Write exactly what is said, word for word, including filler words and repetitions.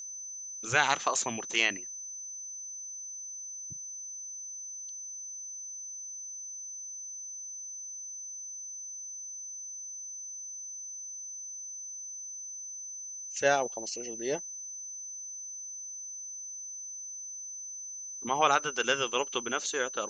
ازاي عارفه اصلا مورتياني؟ ساعة و15 دقيقة. ما هو العدد الذي ضربته بنفسه يعطي